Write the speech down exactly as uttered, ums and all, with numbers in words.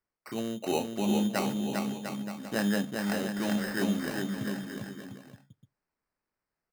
中国国民党现任台中市议员。